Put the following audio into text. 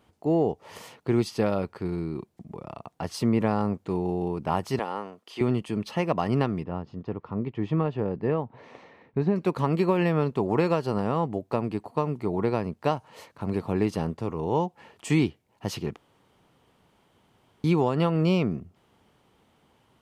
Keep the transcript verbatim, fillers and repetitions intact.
고 그리고 진짜 그 뭐야 아침이랑 또 낮이랑 기온이 좀 차이가 많이 납니다. 진짜로 감기 조심하셔야 돼요. 요새는 또 감기 걸리면 또 오래 가잖아요. 목 감기, 코 감기 오래 가니까 감기 걸리지 않도록 주의하시길. 이원영님,